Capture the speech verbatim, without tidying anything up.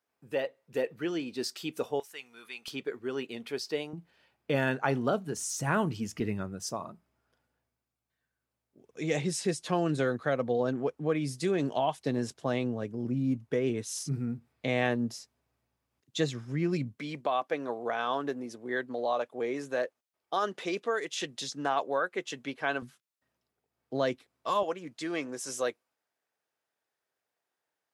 that that really just keep the whole thing moving, keep it really interesting. And I love the sound he's getting on the song. Yeah, his his tones are incredible, and what what he's doing often is playing like lead bass mm-hmm. and just really bebopping around in these weird melodic ways that on paper it should just not work. It should be kind of like, oh, what are you doing? This is like